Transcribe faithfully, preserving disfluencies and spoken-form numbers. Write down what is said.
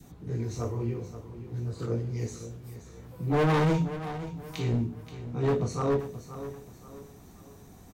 del desarrollo de nuestra niñez. No hay quien haya pasado